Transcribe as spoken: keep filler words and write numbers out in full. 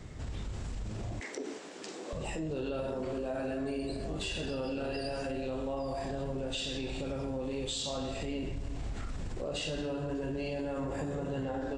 الحمد لله رب العالمين، وأشهد أن لا إله إلا الله وحده لا شريك له ولي الصالحين، وأشهد أن نبينا محمدا عبده